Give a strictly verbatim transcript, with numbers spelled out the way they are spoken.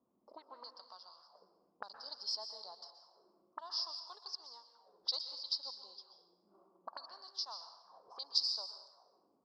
Сколько места, пожалуйста? Квартира, десятый ряд. Хорошо, сколько с меня? Шесть тысяч рублей. А когда начало? Семь часов.